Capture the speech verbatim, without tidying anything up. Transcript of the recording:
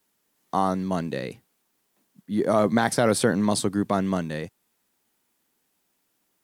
on Monday. You uh, max out a certain muscle group on Monday.